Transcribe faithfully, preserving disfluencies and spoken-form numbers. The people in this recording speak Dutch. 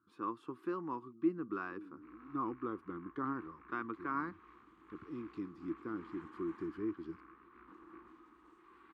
Zelfs zoveel mogelijk binnen blijven. Nou, blijf bij elkaar al. Bij elkaar? Ik heb één kind hier thuis, die heb ik voor de tv gezet.